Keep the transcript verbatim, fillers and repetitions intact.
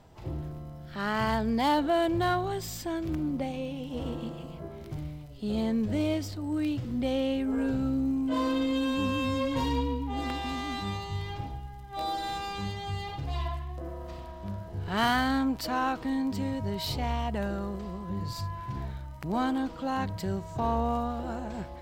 I'll never know a Sunday in this weekday room. I'm talking to the shadows, one o'clock till four.